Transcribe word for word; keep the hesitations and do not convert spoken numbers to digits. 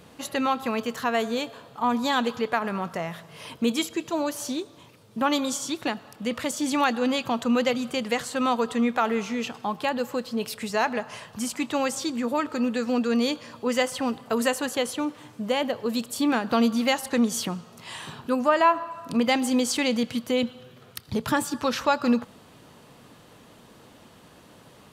ajustements qui ont été travaillés en lien avec les parlementaires. Mais discutons aussi, dans l'hémicycle, des précisions à donner quant aux modalités de versement retenues par le juge en cas de faute inexcusable. Discutons aussi du rôle que nous devons donner aux, aux associations d'aide aux victimes dans les diverses commissions. Donc voilà, mesdames et messieurs les députés, les principaux choix que nous